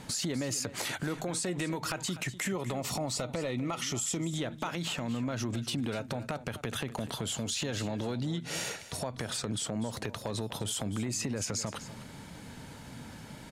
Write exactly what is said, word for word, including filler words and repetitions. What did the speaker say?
C M S. Le Conseil démocratique kurde en France appelle à une marche ce midi à Paris en hommage aux victimes de l'attentat perpétré contre son siège vendredi. Trois personnes sont mortes et trois autres sont blessées. L'assassin